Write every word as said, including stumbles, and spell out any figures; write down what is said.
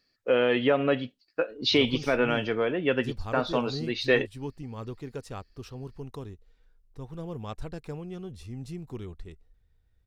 e, yanına git şey যখন gitmeden শুনি önce böyle ya da যে gittikten ভারতে sonrasında অনেক işte যুবক যুবতী মাদকের কাছে আত্মসমর্পণ করে, তখন আমার মাথাটা কেমন যেন ঝিমঝিম করে ওঠে।